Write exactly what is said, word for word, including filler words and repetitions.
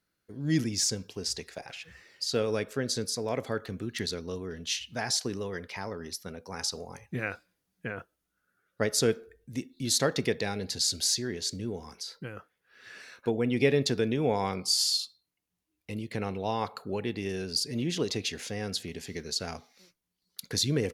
really simplistic fashion. So like, for instance, a lot of hard kombuchas are lower and vastly lower in calories than a glass of wine. Yeah. Yeah. Right. So the, you start to get down into some serious nuance. Yeah. But when you get into the nuance and you can unlock what it is, and usually it takes your fans for you to figure this out, because you may have